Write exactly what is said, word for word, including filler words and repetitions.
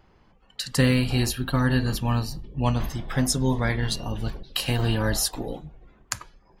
Today, he is regarded as one of one of the principal writers of the Kailyard school.